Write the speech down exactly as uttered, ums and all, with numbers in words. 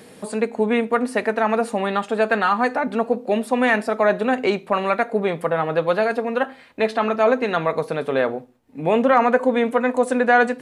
কোশ্চেনটি খুবই ইম্পর্টেন্ট, সেক্ষেত্রে আমাদের সময় নষ্ট যাতে না হয় তার জন্য খুব কম সময়ে অ্যান্সার করার জন্য এই ফর্মুলাটা খুব ইম্পর্টেন্ট আমাদের। বোঝা গেছে বন্ধুরা? নেক্সট আমরা তাহলে তিন নম্বর কোশ্চেনে চলে যাবো। বন্ধুরা আমাদের খুব ইম্পর্টেন্ট কোশ্চেনটি দেওয়া রয়েছে